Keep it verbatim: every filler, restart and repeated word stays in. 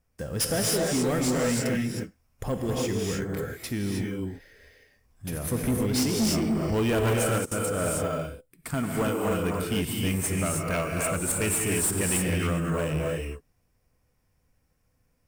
though, especially if you are starting to publish your work to, yeah. for people to see. Well, yeah, that's, that's, that's uh, kind of one, one of the key things about doubt is that it's basically just getting in your own way.